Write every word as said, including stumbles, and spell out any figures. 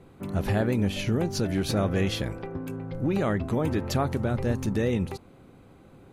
of having assurance of your salvation. We are going to talk about that today. And